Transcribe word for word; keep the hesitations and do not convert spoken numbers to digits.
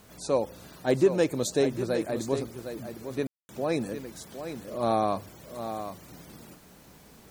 So I did so make a mistake because I, I, I wasn't I, I didn't explain it. Didn't explain it. Uh, uh,